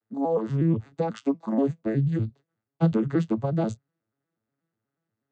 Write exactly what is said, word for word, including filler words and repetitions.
Боже, так что кровь пойдет. А только что подаст.